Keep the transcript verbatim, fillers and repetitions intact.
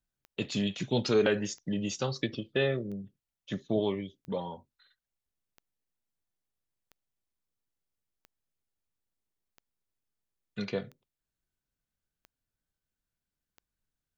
Et tu, tu comptes la, dis- les distances que tu fais ou tu cours juste, bon, ok,